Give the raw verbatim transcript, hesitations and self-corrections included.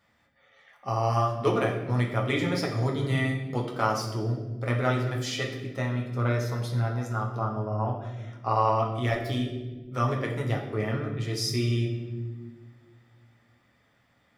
A, dobre, Monika, blížime sa k hodine podcastu. Prebrali sme všetky témy, ktoré som si na dnes naplánoval. A ja ti veľmi pekne ďakujem, že si